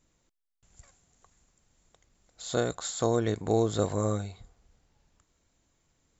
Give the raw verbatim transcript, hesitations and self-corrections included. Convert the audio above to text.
секс соли бузовой